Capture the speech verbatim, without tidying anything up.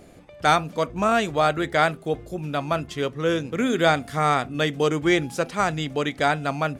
ตามกฎหมายว่าด้วยการควบคุมน้ำมันเชื้อเพลิงหรือร้านค้าในบริเวณสถานีบริการน้ำมัน